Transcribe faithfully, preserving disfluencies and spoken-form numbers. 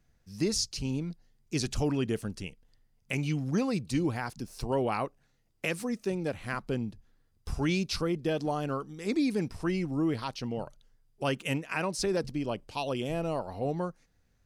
This team is a totally different team. And you really do have to throw out everything that happened pre-trade deadline or maybe even pre-Rui Hachimura. Like, and I don't say that to be like Pollyanna or Homer.